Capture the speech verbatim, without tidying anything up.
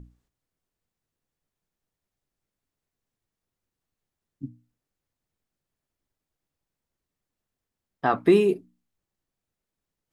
Tapi